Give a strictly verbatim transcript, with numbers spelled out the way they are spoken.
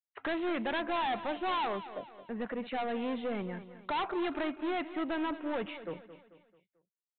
«Скажи, дорогая, пожалуйста!» – закричала ей Женя. «Как мне пройти отсюда на почту?»